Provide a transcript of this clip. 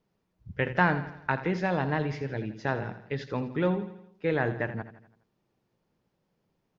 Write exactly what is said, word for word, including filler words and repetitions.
Per tant, atesa l'anàlisi realitzada, es conclou que l'alternativa